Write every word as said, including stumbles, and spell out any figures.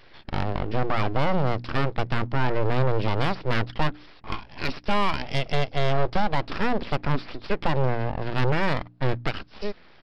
Euh, Joe Biden, Trump étant pas lui-même une jeunesse, mais en tout cas, est-ce qu'un autour de Trump se constitue comme euh, vraiment un parti